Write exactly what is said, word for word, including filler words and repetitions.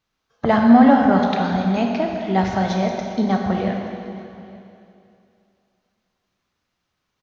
Plasmó los rostros de Necker, Lafayette y Napoleón.